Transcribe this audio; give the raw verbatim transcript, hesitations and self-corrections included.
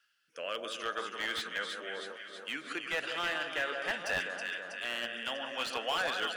thought it was a drug of abuse, and therefore you could get high on gabapentin, and no one was the wiser